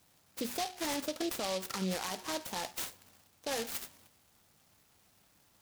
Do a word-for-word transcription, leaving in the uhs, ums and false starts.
To set parental controls on your iPod Touch, first,